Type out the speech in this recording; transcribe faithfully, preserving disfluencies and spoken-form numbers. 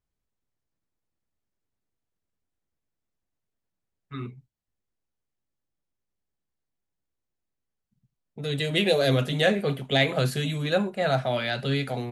Ừ. Tôi chưa biết đâu em, mà tôi nhớ cái con chuột lang hồi xưa vui lắm, cái là hồi à, tôi còn